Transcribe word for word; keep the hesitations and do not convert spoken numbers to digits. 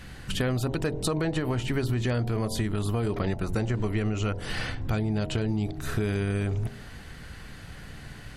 Chciałem zapytać, co będzie właściwie z Wydziałem Promocji i Rozwoju, panie prezydencie, bo wiemy, że pani naczelnik